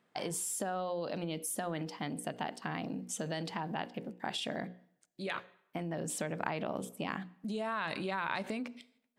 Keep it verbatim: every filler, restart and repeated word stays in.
is so, I mean, it's so intense at that time. So then to have that type of pressure. Yeah. And those sort of idols. Yeah. Yeah. Yeah. I think